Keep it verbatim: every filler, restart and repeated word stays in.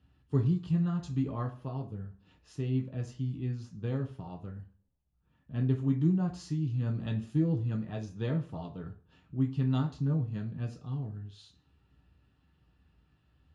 For he cannot be our Father save as he is their Father; and if we do not see him and feel him as their Father, we cannot know him as ours.